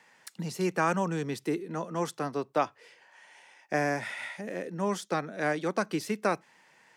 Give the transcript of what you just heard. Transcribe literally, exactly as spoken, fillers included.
niin siitä anonyymisti no, nostan, tota, äh, nostan äh, jotakin sitaattia.